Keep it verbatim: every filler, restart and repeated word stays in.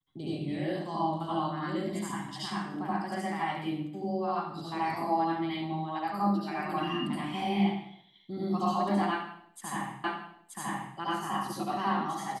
เด็กเยอะพอพอเรามาเรื่องในสายประชาสัมพันธ์ก็จะกลายเป็นพวกบุคลากรในมอแล้วก็บุคลากรทางการแพทย์เพราะเขาจะรักษารักษารักษาสุขภาพเนาะ